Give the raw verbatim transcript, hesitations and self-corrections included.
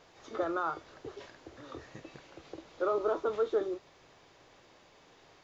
Jika nak. Terus berasa bersyukur.